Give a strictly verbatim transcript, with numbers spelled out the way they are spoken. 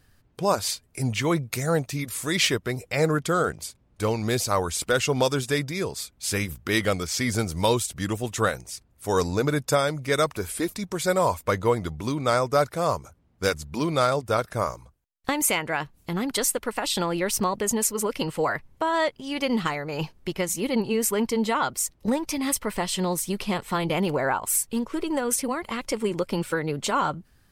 Plus, enjoy guaranteed free shipping and returns. Don't miss our special Mother's Day deals. Save big on the season's most beautiful trends. For a limited time, get up to fifty percent off by going to Blue Nile dot com. That's Blue Nile dot com. I'm Sandra, and I'm just the professional your small business was looking for. But you didn't hire me because you didn't use LinkedIn Jobs. LinkedIn has professionals you can't find anywhere else, including those who aren't actively looking for a new job,